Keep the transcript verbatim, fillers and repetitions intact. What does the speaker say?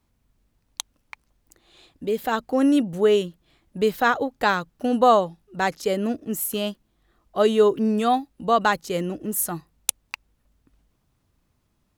Befakun ni buei, befa uka kun bo batienu nsien, oyo nyon bo batienu nsan.